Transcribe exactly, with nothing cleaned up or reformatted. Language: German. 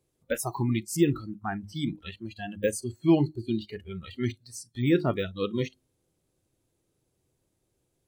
besser kommunizieren können mit meinem Team oder ich möchte eine bessere Führungspersönlichkeit werden oder ich möchte disziplinierter werden oder möchte